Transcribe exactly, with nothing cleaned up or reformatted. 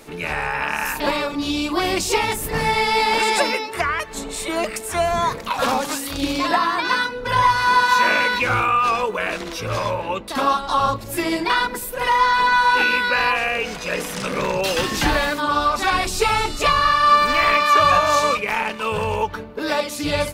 Nie. Spełniły się sny. Szczekać się chce. Choć skilla nam brak. Przegiąłem ciut. To obcy nam strach. I będzie smród. Źle może się dziać. Nie czuję nóg. Lecz jest